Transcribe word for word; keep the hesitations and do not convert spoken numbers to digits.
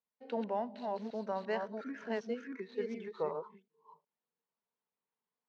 tombante en fond d'un vert plus foncé que celui du corps.